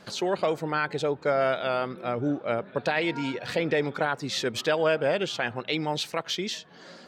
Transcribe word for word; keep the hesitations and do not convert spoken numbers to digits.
Zorgen over maken is ook uh, uh, hoe uh, partijen die geen democratisch bestel hebben, hè, dus het zijn gewoon eenmansfracties,